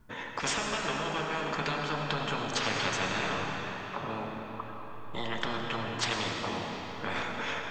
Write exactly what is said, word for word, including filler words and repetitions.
그 산만 넘어가면 그 다음서부터는 좀 잘 가잖아요. 그 일도 좀 재미있고.